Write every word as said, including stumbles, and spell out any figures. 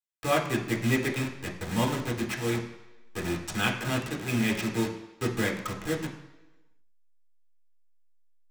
Thought is significant at the moment of the choice, but it's not constantly measurable for practical purposes.